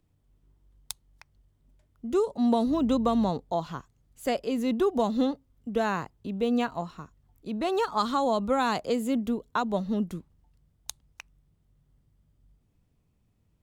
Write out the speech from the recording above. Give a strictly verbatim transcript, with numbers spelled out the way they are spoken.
Du mbɔho du bɔmɔ ɔha. Sɛ ezi du bɔho du a, ibenya ɔha. Ibenya ɔha wɔ bere a ezi du abɔho du.